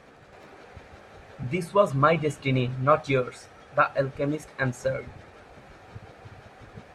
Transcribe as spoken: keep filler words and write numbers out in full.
"This was my destiny, not yours," the alchemist answered.